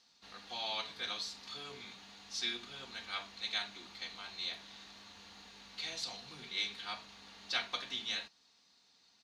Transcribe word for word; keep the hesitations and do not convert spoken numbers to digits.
พอถ้าเกิดเราเพิ่มซื้อเพิ่มนะครับในการดูดไขมันเนี่ยแค่ สองหมื่น เองครับจากปกติเนี่ย